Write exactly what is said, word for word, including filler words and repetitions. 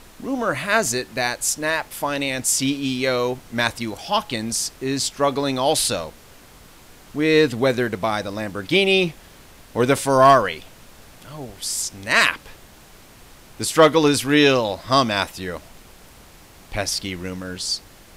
Rumor has it that Snap Finance C E O Matthew Hawkins is struggling also with whether to buy the Lamborghini or the Ferrari. Oh, snap. The struggle is real, huh, Matthew? Pesky rumors.